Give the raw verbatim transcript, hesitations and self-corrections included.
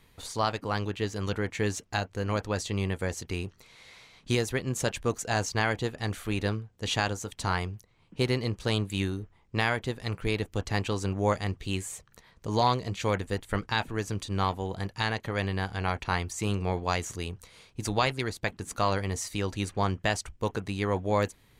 Slavic languages and literatures at the Northwestern University. He has written such books as Narrative and Freedom, The Shadows of Time, Hidden in Plain View, Narrative and Creative Potentials in War and Peace, The Long and Short of It, From Aphorism to Novel, and Anna Karenina and Our Time, Seeing More Wisely. He's a widely respected scholar in his field. He's won Best Book of the Year awards